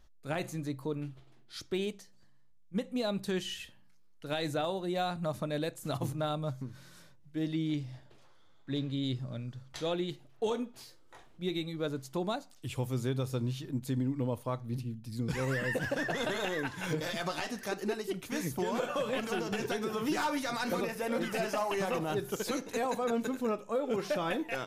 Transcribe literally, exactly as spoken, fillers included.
dreizehn Sekunden spät. Mit mir am Tisch drei Saurier, noch von der letzten Aufnahme. Billy, Blinky und Jolly. Und mir gegenüber sitzt Thomas. Ich hoffe sehr, dass er nicht in zehn Minuten nochmal fragt, wie die, die Dinosaurier heißen. Er bereitet gerade innerlich einen Quiz vor. Genau, und, und, und sagt so, wie habe ich am Anfang der Sendung die Dinosaurier genannt? Jetzt zückt er auf einmal einen fünfhundert-Euro-Schein ja.